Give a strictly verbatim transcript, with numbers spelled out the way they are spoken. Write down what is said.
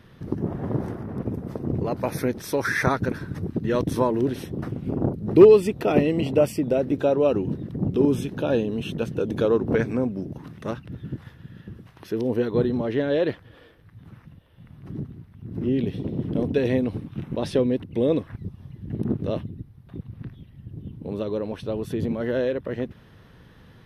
Lá pra frente só chácara de altos valores. doze quilômetros da cidade de Caruaru. doze quilômetros da cidade de Caruaru, Pernambuco, tá? Vocês vão ver agora a imagem aérea. Ele é um terreno parcialmente plano, tá? Vamos agora mostrar a vocês a imagem aérea pra gente.